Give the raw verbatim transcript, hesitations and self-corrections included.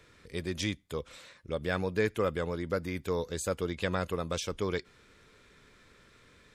ed Egitto. Lo abbiamo detto, l'abbiamo ribadito, è stato richiamato l'ambasciatore